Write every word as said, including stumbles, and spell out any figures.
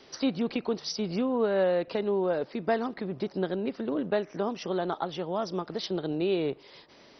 استديو كي كنت في استديو كانوا في بالهم كي بديت نغني في الاول بانت لهم شغلانه الجيرواز ما نقدرش نغني